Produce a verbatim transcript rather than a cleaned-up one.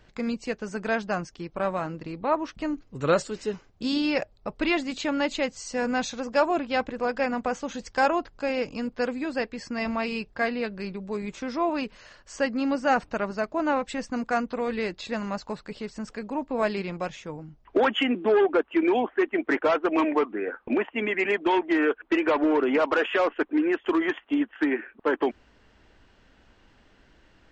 Комитета за гражданские права Андрей Бабушкин. Здравствуйте. И прежде чем начать наш разговор, я предлагаю нам послушать короткое интервью, записанное моей коллегой Любовью Чижовой с одним из авторов закона об общественном контроле, членом Московской Хельсинской группы Валерием Борщевым. Очень долго тянул с этим приказом эм вэ дэ. Мы с ними вели долгие переговоры. Я обращался к министру юстиции по этому.